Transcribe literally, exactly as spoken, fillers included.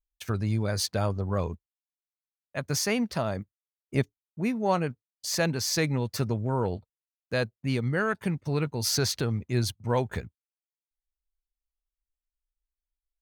for the U S down the road. At the same time, if we want to send a signal to the world that the American political system is broken,